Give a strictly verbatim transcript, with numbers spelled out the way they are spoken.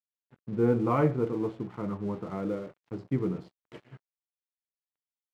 the life that Allah subhanahu wa ta'ala has given us.